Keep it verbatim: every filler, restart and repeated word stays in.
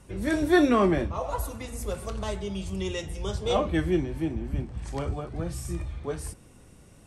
Vin, vin non men. Ah, ouais, sous business, ouais, faut bailler demi-journée les dimanches, mais. Ah, ok, vin, vin, vin. Ouais, ouais, ouais, si, ouais, si.